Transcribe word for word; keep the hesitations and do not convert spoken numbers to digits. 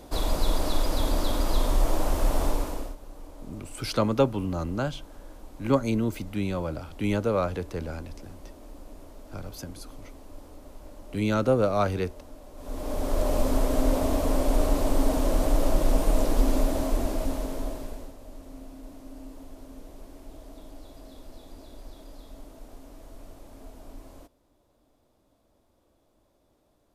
suçlamada bulunanlar lu'inu fid dünya ve la. Dünyada ve ahirette lanetlendi. Ya Rab sen bizi koru. Dünyada ve ahiret